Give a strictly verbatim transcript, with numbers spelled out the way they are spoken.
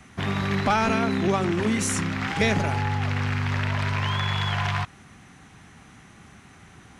Para Juan Luis Guerra.